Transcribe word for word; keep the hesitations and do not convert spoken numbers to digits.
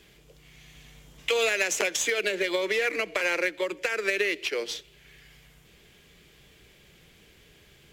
todas las acciones de gobierno para recortar derechos,